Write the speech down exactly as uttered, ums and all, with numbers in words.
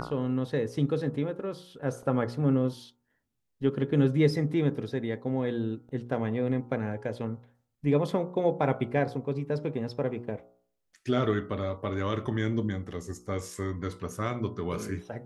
son, no sé, cinco centímetros hasta máximo unos, yo creo que unos diez centímetros sería como el, el tamaño de una empanada acá. Son, digamos, son como para picar, son cositas pequeñas para picar. Claro, y para, para llevar comiendo mientras estás eh, desplazándote o así. Exacto.